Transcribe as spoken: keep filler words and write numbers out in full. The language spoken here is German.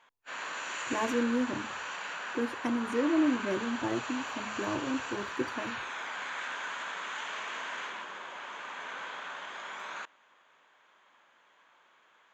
Blasonierung: Durch einen silbernen Wellenbalken von Blau und Rot geteilt.